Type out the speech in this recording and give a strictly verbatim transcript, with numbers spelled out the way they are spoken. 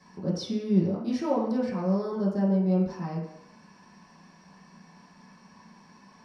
个区域的。于是我们就傻愣愣的在那边排。